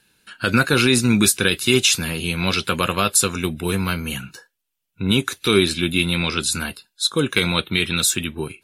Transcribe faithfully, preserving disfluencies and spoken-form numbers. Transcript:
Однако жизнь быстротечна и может оборваться в любой момент. Никто из людей не может знать, сколько ему отмерено судьбой.